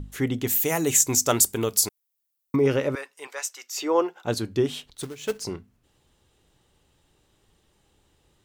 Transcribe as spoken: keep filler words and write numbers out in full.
für die gefährlichsten Stunts benutzen, um ihre Investition, also dich, zu beschützen.